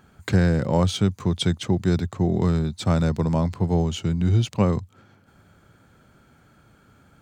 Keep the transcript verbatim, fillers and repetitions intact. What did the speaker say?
kan også på techtopia punktum d k øh, tegne abonnement på vores øh, nyhedsbrev.